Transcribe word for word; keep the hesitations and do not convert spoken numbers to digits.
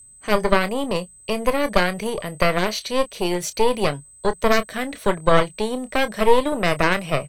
हल्द्वानी में इंदिरा गांधी अंतर्राष्ट्रीय खेल स्टेडियम उत्तराखंड फुटबॉल टीम का घरेलू मैदान है।